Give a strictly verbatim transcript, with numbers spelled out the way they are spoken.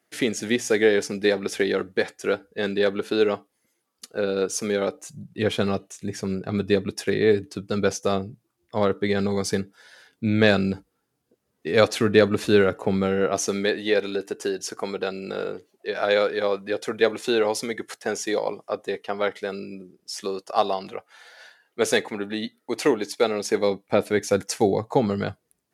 det finns vissa grejer som Diablo tre gör bättre än Diablo fyra. Uh, som gör att jag känner att liksom, ja, men Diablo tre är typ den bästa A R P G någonsin. Men jag tror Diablo fyra kommer, alltså med, ge det lite tid så kommer den, uh, ja, jag, jag, jag tror Diablo fyra har så mycket potential att det kan verkligen slå ut alla andra. Men sen kommer det bli otroligt spännande att se vad Path of Exile två kommer med.